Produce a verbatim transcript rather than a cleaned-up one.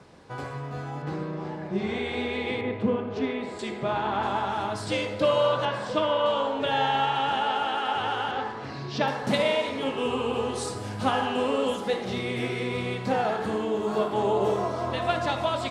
E tu dissipaste toda sombra, já tenho luz, a luz bendita do amor. Levante a voz de